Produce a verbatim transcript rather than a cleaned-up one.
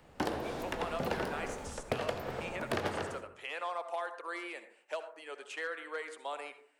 Put one up there nice and snug. He hit a closest to the pin on a par three and helped, you know, the charity raise money.